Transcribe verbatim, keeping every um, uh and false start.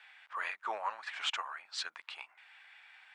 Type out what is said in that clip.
"Pray go on with your story," said the king.